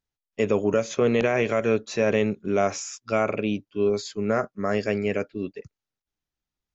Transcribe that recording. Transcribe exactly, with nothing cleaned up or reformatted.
Edo gurasoenera igarotzearen lazgarritasuna mahaigaineratu dute.